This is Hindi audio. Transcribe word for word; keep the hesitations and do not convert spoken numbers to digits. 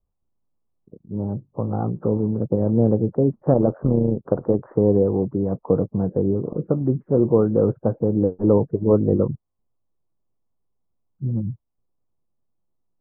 मैं आपको नाम तो भी मेरे को याद नहीं, लगे कई अच्छा लक्ष्मी करके एक शेर है, वो भी आपको रखना चाहिए। वो सब डिजिटल गोल्ड है, उसका शेर ले लो कि गोल्ड ले लो। हम्म।